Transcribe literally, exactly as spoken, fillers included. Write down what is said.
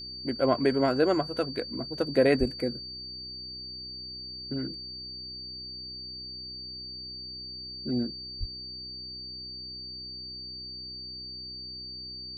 بيبقى م- بيبقى مع- دايما محطوطة في ج- محطوطة في جرادل كده. مم. مم.